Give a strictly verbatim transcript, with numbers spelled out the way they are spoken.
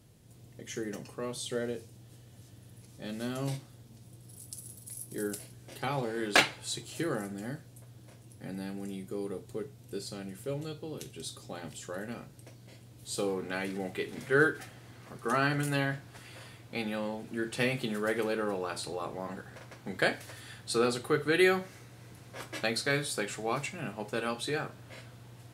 Make sure you don't cross thread it. And now your collar is secure on there, and then when you go to put this on your film nipple, it just clamps right on. So now you won't get any dirt or grime in there, and you'll your tank and your regulator will last a lot longer. Okay, so that was a quick video. Thanks guys, thanks for watching, and I hope that helps you out.